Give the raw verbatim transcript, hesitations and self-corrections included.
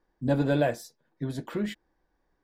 Nevertheless, it was a crucial